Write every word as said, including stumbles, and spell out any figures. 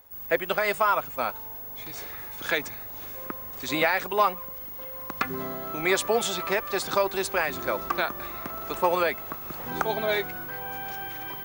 Heb je het nog aan je vader gevraagd? Shit, vergeten. Het is in je eigen belang. Hoe meer sponsors ik heb, des te groter is het prijzengeld. Ja. Tot volgende week. Tot volgende week.